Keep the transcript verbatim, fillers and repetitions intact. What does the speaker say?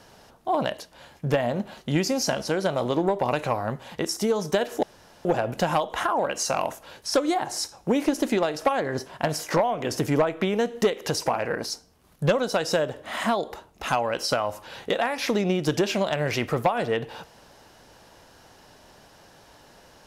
on it. Then, using sensors and a little robotic arm, it steals dead web to help power itself. So yes, weakest if you like spiders, and strongest if you like being a dick to spiders. Notice I said help power itself. It actually needs additional energy provided